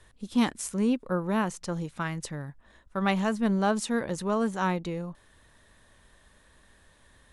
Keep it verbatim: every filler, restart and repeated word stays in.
He can't sleep or rest till he finds her, for my husband loves her as well as I do.